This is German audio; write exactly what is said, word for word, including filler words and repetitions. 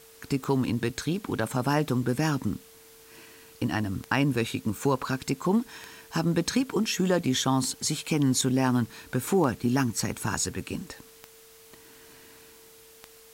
Praktikum in Betrieb oder Verwaltung bewerben. In einem einwöchigen Vorpraktikum haben Betrieb und Schüler die Chance, sich kennenzulernen, bevor die Langzeitphase beginnt.